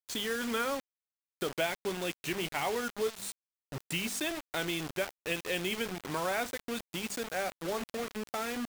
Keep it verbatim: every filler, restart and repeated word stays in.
years now, to back when like Jimmy Howard was decent. I mean, that, and, and even Mrazek was decent at one point in time.